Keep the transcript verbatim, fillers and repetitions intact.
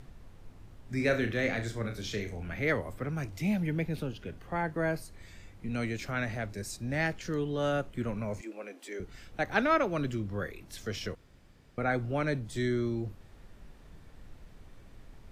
the other day, I just wanted to shave all my hair off. But I'm like, damn, you're making such good progress. You know, you're trying to have this natural look. You don't know if you want to do... Like, I know I don't want to do braids, for sure. But I want to do...